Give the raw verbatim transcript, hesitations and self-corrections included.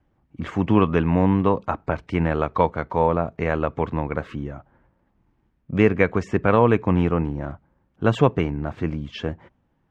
Il futuro del mondo appartiene alla Coca-Cola e alla pornografia. Verga queste parole con ironia. La sua penna, felice,